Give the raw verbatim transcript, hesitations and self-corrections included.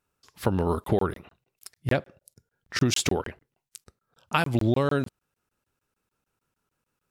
from a recording. Yep, true story. I've learned